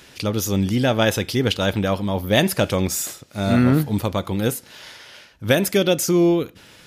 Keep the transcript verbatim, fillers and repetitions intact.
Ich glaube, das ist so ein lila-weißer Klebestreifen, der auch immer auf Vans-Kartons äh, mhm. auf Umverpackung ist. Vans gehört dazu.